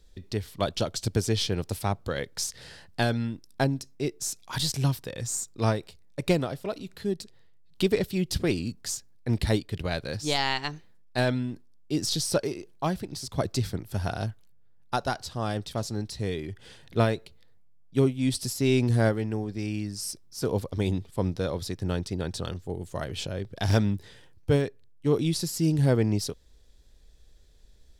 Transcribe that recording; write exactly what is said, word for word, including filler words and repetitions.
diff- like juxtaposition of the fabrics. Um, and it's, I just love this. Like, again, I feel like you could give it a few tweaks and Kate could wear this. Yeah. Um, it's just, so, it, I think this is quite different for her. At that time, two thousand two, like, you're used to seeing her in all these sort of, I mean, from the, obviously the nineteen ninety-nine Full Variety show, um, but you're used to seeing her in these sort